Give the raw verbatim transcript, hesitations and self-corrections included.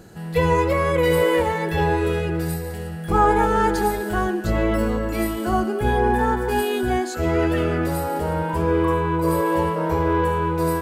Gyönyörűen ég, karácsonykám csillog, villog, mind a fényes ég.